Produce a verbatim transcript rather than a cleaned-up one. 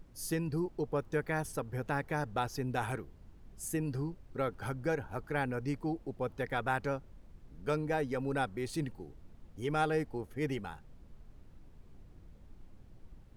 सिन्धु उपत्यका सभ्यताका बासिन्दाहरू सिन्धु र घग्गर हक्रा नदीको उपत्यकाबाट गङ्गा यमुना बेसिनको हिमालयको फेदीमा